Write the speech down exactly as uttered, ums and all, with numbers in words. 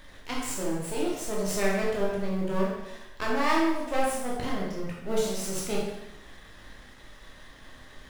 Excellency, said a servant, opening the door, a man in the dress of a penitent wishes to speak.